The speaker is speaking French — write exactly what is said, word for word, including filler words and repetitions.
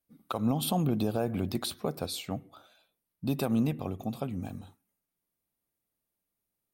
Comme l'ensemble des règles d'exploitation déterminées par le contrat lui-même.